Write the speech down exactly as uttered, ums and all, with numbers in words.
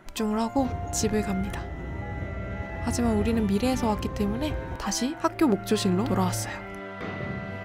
집중을 하고 집을 갑니다. 하지만 우리는 미래에서 왔기 때문에 다시 학교 목조실로 돌아왔어요.